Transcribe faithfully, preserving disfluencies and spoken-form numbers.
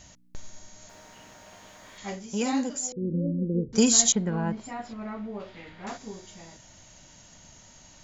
Яндекс.Фильм две тысячи двадцать. работает, да, получается?